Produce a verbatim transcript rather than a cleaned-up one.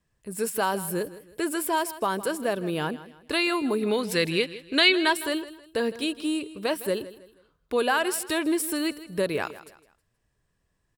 زٕ ساس زٕ تہٕ زٕ ساس پانٛژس درمیان ترٛیٚیو مُہِمو ذٔریعہٕ نٔو نسل تحقیقی ویسل پولارسٹرن سۭتۍ دریافت۔